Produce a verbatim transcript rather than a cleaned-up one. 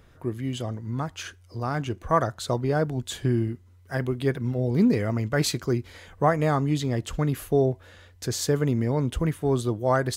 reviews on much larger products, I'll be able to able to get them all in there. I mean, basically, right now I'm using a twenty-four to seventy mil, and twenty-four is the widest